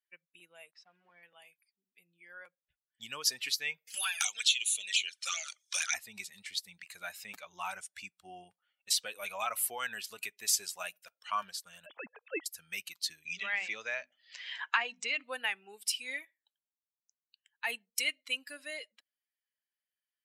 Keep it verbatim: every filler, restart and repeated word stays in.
Would it be like somewhere like in Europe? You know what's interesting? What? I want you to finish your thought, but I think it's interesting because I think a lot of people, especially like a lot of foreigners, look at this as like the promised land, like the place to make it to. You didn't right. feel that? I did when I moved here. I did think of it.